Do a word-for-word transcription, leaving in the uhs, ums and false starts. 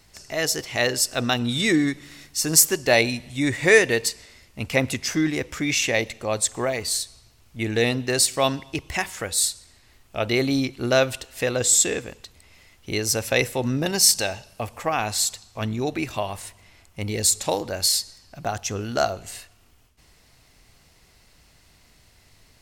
as it has among you since the day you heard it and came to truly appreciate God's grace. You learned this from Epaphras, our dearly loved fellow servant. He is a faithful minister of Christ on your behalf, and he has told us about your love.